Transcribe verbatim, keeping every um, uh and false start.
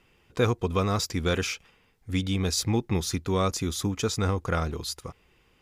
po dvanásteho verš vidíme smutnú situáciu súčasného kráľovstva.